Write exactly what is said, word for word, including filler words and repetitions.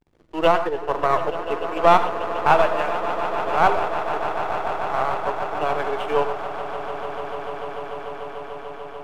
de forma objetiva a dañar natural, a una regresión